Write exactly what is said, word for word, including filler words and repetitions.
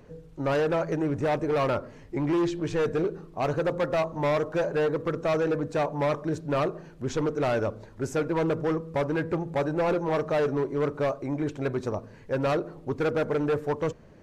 നയന എന്നീ വിദ്യാർത്ഥികളാണ് ഇംഗ്ലീഷ് വിഷയത്തിൽ അർഹതപ്പെട്ട മാർക്ക് രേഖപ്പെടുത്താതെ ലഭിച്ച മാർക്ക് ലിസ്റ്റിനാൽ വിഷമത്തിലായത്. റിസൾട്ട് വന്നപ്പോൾ പതിനെട്ടും പതിനാലും മാർക്കായിരുന്നു ഇവർക്ക് ഇംഗ്ലീഷിന് ലഭിച്ചത്. എന്നാൽ ഉത്തരപേപ്പറിന്റെ ഫോട്ടോ